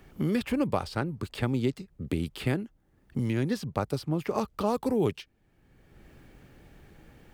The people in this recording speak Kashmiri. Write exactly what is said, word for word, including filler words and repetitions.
مےٚ چھنہٕ باسان بہٕ کھیمہٕ ییٚتہ بیٚیہ کھٮ۪ن۔ میٲنس بتس منٛز چھ اکھ کاکروچ۔